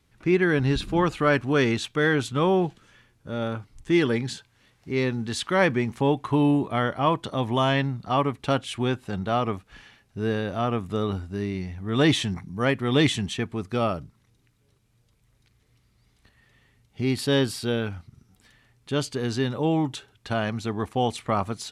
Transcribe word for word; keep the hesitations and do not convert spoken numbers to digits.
Peter, in his forthright way, spares no uh, feelings in describing folk who are out of line, out of touch with, and out of the out of the the relation right relationship with God. He says, uh, just as in old times there were false prophets,